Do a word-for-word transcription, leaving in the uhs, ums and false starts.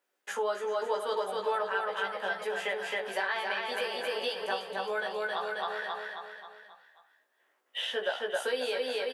说如果做做做多的话，本身可能就是比较暧昧，毕竟一部电影叫《红多的你》嘛。是的，是的，所以。